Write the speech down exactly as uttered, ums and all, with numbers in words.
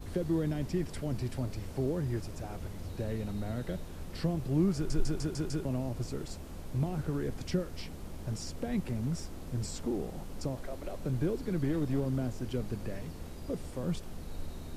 February nineteenth, twenty twenty-four. Here's what's happening today in America. Trump loses on officers, mockery of the church, and spankings in school. It's all coming up, and Bill's going to be here with your message of the day. But first,